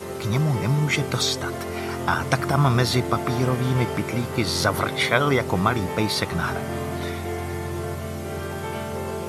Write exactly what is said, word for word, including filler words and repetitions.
k němu nemůže dostat. A tak tam mezi papírovými pytlíky zavrčel jako malý pejsek na hraní.